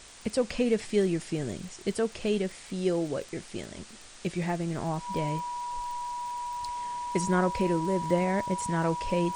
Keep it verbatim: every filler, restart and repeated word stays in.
It's okay to feel your feelings. It's okay to feel what you're feeling if you're having an off day. It's not okay to live there. It's not okay